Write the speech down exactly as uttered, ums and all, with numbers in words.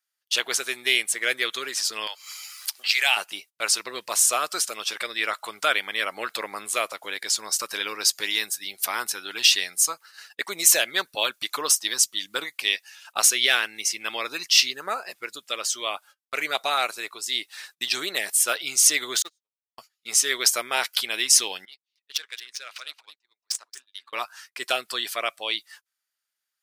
c'è questa tendenza, i grandi autori si sono girati verso il proprio passato e stanno cercando di raccontare in maniera molto romanzata quelle che sono state le loro esperienze di infanzia e adolescenza, e quindi Sammy è un po' il piccolo Steven Spielberg che a sei anni si innamora del cinema e per tutta la sua prima parte così di giovinezza insegue questo insegue questa macchina dei sogni e cerca di iniziare a fare i conti con questa pellicola che tanto gli farà poi